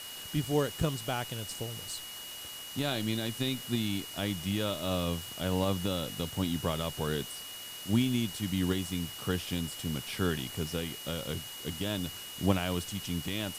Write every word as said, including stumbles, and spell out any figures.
before it comes back in its fullness. Yeah, I mean, I think the idea of, I love the, the point you brought up where it's, we need to be raising Christians to maturity, because I, uh, again, when I was teaching dance,